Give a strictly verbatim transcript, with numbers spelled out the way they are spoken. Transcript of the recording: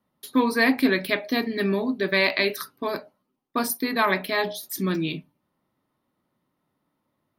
On supposait que le capitaine Nemo devait être posté dans la cage du timonier.